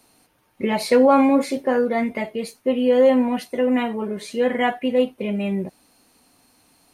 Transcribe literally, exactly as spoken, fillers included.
La seva música durant aquest període mostra una evolució ràpida i tremenda.